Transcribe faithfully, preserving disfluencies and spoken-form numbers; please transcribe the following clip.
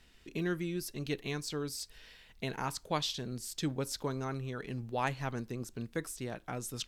interviews and get answers and ask questions to what's going on here and why haven't things been fixed yet as this